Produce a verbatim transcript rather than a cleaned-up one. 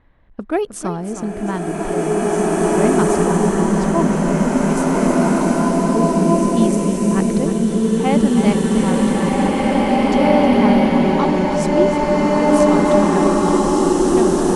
Of great size and commanding appearance, very muscular and strong, easily active, head and neck carried tail carried upward sweep with a slight